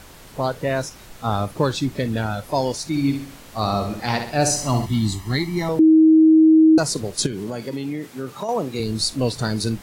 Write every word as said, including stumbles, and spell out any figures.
podcast. Uh, of course, you can uh, follow Steve um, at S L B's Radio. Accessible too. Like, I mean, you're, you're calling games most times, and